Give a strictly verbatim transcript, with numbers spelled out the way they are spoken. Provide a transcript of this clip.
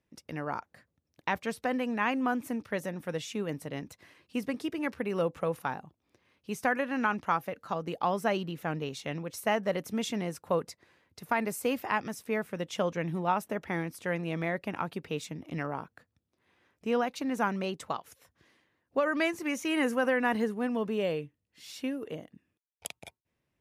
in Iraq. After spending nine months in prison for the shoe incident, he's been keeping a pretty low profile. He started a nonprofit called the Al-Zaidi Foundation, which said that its mission is, quote, to find a safe atmosphere for the children who lost their parents during the American occupation in Iraq. The election is on May twelfth. What remains to be seen is whether or not his win will be a shoe-in.